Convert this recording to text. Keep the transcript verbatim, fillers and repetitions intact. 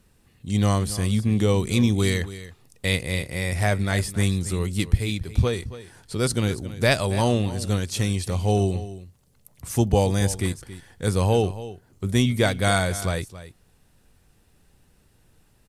You know what I'm saying? You can go anywhere and, and, and have nice things or get paid to play. So that's gonna that alone is gonna change the whole football landscape as a whole. But then you got guys like